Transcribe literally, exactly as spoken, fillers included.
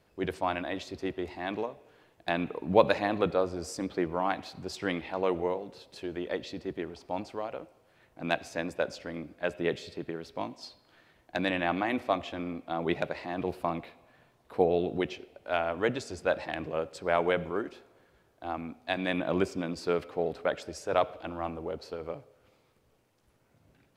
We define an H T T P handler, and what the handler does is simply write the string hello world to the H T T P response writer, and that sends that string as the H T T P response. And then in our main function, uh, we have a handle func call which uh, registers that handler to our web root, um, and then a listen and serve call to actually set up and run the web server.